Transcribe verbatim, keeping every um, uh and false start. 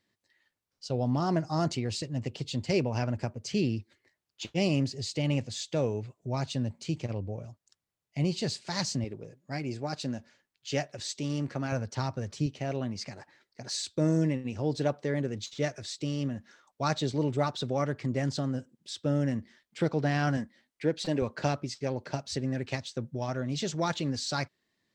So while mom and auntie are sitting at the kitchen table having a cup of tea, James is standing at the stove watching the tea kettle boil. And he's just fascinated with it, right? He's watching the jet of steam come out of the top of the tea kettle, and he's got a, got a spoon, and he holds it up there into the jet of steam and watches little drops of water condense on the spoon and trickle down and drips into a cup. He's got a little cup sitting there to catch the water, and he's just watching the cycle